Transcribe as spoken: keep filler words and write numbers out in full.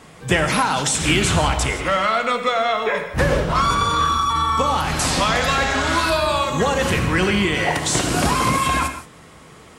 Their house is haunted. Annabelle! But... I like long! What if it really is?